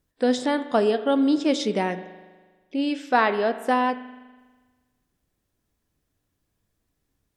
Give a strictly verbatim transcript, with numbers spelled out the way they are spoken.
داشتن قایق را می کشیدن. لیف فریاد زد.